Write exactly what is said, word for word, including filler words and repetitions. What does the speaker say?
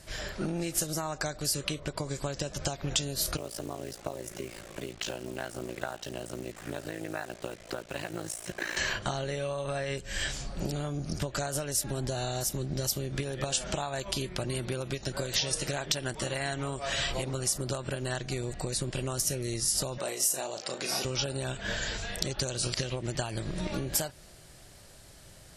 Niti sam znala kakve su ekipe, koga je kvaliteta takmičenja, skroz sam malo ispala iz tih priča, ne znam igrače, ne znam nikog, ne znaju ni mene, to je, to je prednost. Ali ovaj, pokazali smo da smo, da smo bili baš prava ekipa, nije bilo bitno kojih šest igrača na terenu, imali smo dobru energiju koju smo prenosili iz soba, iz sela, tog izdruženja i to je rezultiralo medaljom. Sad